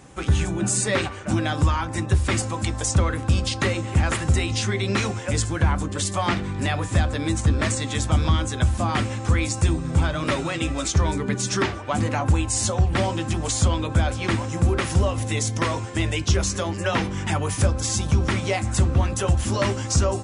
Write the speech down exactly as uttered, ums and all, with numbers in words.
But you would say, when I logged into Facebook at the start of each day, how's the day treating you, is what I would respond. Now without them instant messages, my mind's in a fog. Praise due, I don't know anyone stronger, it's true. Why did I wait so long to do a song about you? You would've loved this, bro, man, they just don't know how it felt to see you react to one dope flow. So